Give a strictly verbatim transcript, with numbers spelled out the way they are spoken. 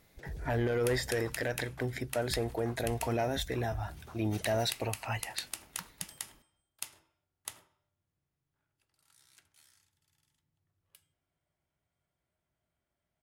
Al noroeste del cráter principal se encuentran coladas de lava, limitadas por fallas.